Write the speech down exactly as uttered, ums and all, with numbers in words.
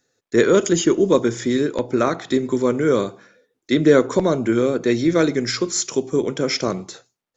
Der örtliche Oberbefehl oblag dem Gouverneur, dem der Kommandeur der jeweiligen Schutztruppe unterstand.